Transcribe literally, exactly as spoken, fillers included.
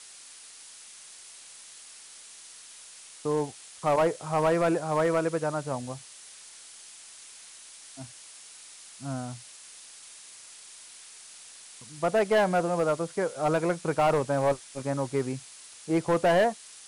तो हवाई हवाई वाले हवाई वाले पे जाना चाहूंगा। हाँ। पता है क्या है, मैं तुम्हें बताता हूँ, उसके अलग अलग प्रकार होते हैं वॉल्केनो के भी। एक होता है